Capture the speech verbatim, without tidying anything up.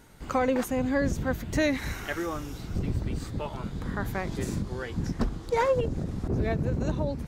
Carly was saying hers is perfect too. Everyone seems to be spot on. Perfect. Which is great. Yay! So yeah, the, the whole